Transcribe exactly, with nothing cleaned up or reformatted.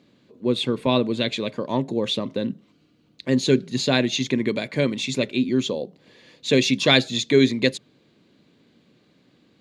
was her father, was actually like her uncle or something. And so decided she's going to go back home. And she's like eight years old. So she tries to just goes and gets